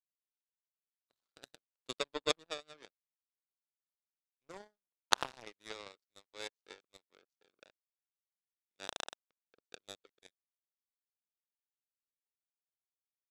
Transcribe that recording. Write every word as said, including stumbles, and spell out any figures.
¿Tú tampoco has viajado en avión? No. Ay, Dios, no puede ser, no puede ser. Dale. Nah, no te creo.